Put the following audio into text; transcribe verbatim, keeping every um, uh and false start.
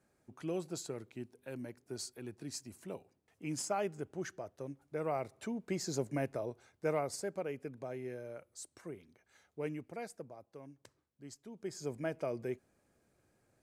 to close the circuit and make this electricity flow. Inside the push button, there are two pieces of metal that are separated by a spring. When you press the button, these two pieces of metal, they